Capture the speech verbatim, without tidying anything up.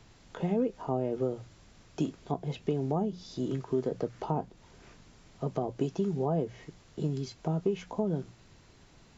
Craig, however, did not explain why he included the part about beating wives in his published column.